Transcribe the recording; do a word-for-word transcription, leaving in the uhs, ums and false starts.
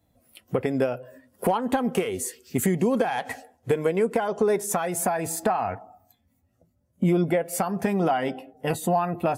But in the quantum case, if you do that, then when you calculate psi psi star, you'll get something like S one plus